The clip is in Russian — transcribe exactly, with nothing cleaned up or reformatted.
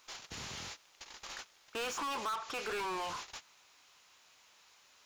песни бабки гренни.